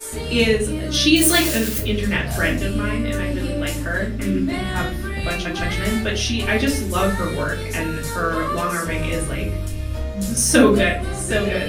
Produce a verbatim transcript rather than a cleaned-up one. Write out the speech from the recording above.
is she's like an internet friend of mine, and I really like her, and we have a bunch of judgment, but she, I just love her work, and her long arming is like so good, so good.